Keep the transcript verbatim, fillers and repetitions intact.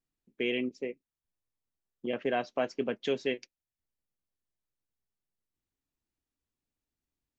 Parent से या फिर आसपास के बच्चों से?